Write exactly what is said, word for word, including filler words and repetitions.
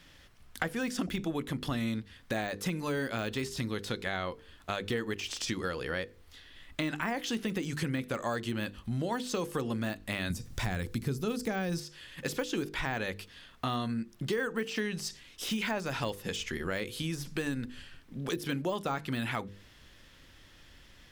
I feel like some people would complain that Tingler, uh, Jason Tingler took out uh, Garrett Richards too early, right? And I actually think that you can make that argument more so for Lamet and Paddock, because those guys, especially with Paddock, um, Garrett Richards, he has a health history, right? He's been, it's been well documented how